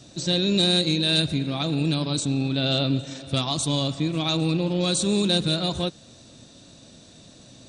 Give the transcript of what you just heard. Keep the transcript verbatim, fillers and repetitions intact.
أرسلنا إلى فرعون رسولا فعصى فرعون الرسول فأخذ